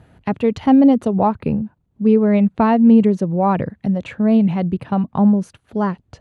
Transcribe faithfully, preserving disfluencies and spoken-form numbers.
After ten minutes of walking, we were in five meters of water and the terrain had become almost flat.